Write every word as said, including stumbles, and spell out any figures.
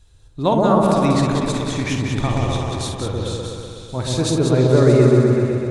Long after these constitutional powers were dispersed, my sister lay very ill.